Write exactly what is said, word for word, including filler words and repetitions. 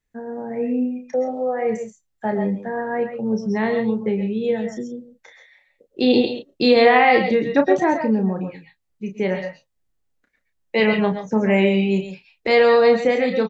ahí todo desalentada y como sin ánimos de vivir así. Y, y era, yo, yo pensaba que me moría, literal, pero no, sobreviví. Pero en serio, yo